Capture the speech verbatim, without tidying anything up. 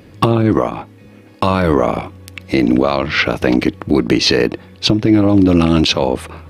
Ira, Ira. In Welsh, I think it would be said something along the lines of